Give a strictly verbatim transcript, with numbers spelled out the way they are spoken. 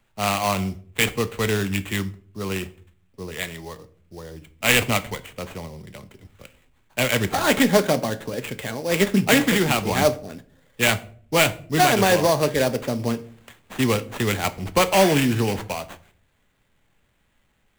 uh, on Facebook, Twitter, YouTube, really, really anywhere. Where I guess not Twitch. That's the only one we don't do. But everything. I could hook up our Twitch account. Well, I guess we. I guess we do have one. Have one. Yeah. Well, we yeah, might, might as well hook it up at some point. See what see what happens. But all the usual spots.